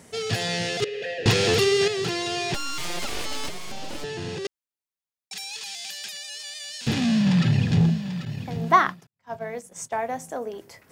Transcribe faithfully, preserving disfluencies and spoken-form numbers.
And that covers the Stardust Elite